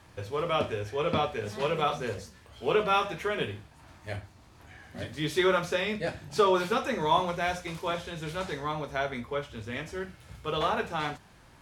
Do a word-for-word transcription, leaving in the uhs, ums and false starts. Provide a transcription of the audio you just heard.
What about this? What about this? What about this? What about the Trinity? Yeah. Right. Do you see what I'm saying? Yeah. So there's nothing wrong with asking questions. There's nothing wrong with having questions answered. But a lot of times